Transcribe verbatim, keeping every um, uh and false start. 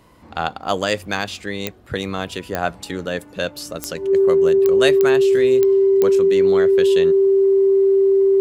Uh, a life mastery, pretty much, if you have two life pips, that's like equivalent to a life mastery, which will be more efficient